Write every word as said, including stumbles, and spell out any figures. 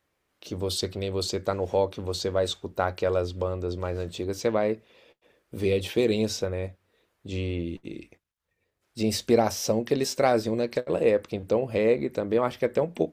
que você, que nem você tá no rock, você vai escutar aquelas bandas mais antigas, você vai ver a diferença, né? De, de inspiração que eles traziam naquela época. Então, o reggae também, eu acho que é até um pouco